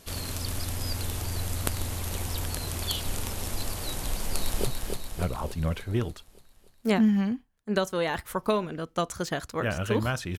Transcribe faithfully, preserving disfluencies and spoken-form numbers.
Nou, dat had hij nooit gewild. Ja, mm-hmm. En dat wil je eigenlijk voorkomen, dat dat gezegd wordt. Ja, een reanimatie